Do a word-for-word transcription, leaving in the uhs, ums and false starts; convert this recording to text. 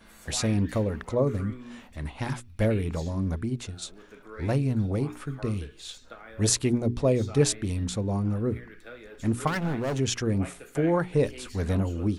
Their sand-colored clothing, and half buried along the beaches, lay in wait for days, risking the play of disc beams along the route, and finally registering four hits within a week.